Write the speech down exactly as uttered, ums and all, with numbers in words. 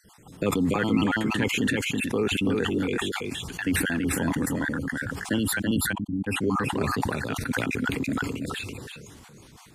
of environmental protection, protection, explosion, and family farmer farmer. And any family water like this, like this,